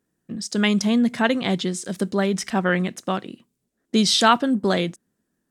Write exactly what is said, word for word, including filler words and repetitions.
to maintain the cutting edges of the blades covering its body. These sharpened blades